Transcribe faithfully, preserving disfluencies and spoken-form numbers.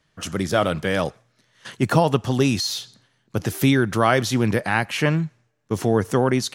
but he's out on bail. You call the police, but the fear drives you into action before authorities